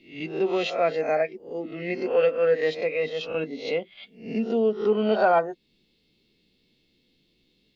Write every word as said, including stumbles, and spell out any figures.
বৃদ্ধ বয়স্ক আছে তারা কিন্তু দুর্নীতি করে করে দেশটাকে শেষ করে দিচ্ছে, কিন্তু তরুণরা রাজনীতি